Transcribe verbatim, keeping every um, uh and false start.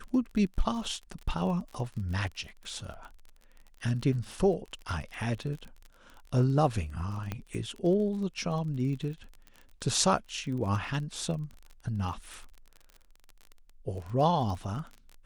would be past the power of magic, sir. And in thought I added, a loving eye is all the charm needed. To such you are handsome enough. Or rather,